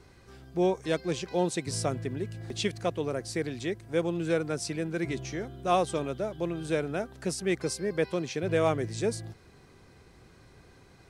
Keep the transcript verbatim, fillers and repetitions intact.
Bu yaklaşık on sekiz santimlik çift kat olarak serilecek ve bunun üzerinden silindiri geçiyor. Daha sonra da bunun üzerine kısmi kısmi beton işine devam edeceğiz.